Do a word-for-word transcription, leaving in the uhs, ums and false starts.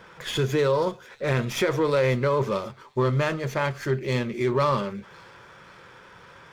Seville and Chevrolet Nova were manufactured in Iran.